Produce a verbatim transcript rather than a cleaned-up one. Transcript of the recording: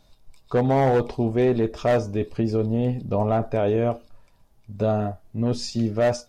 Comment retrouver les traces des prisonniers dans l'intérieur d'un aussi vaste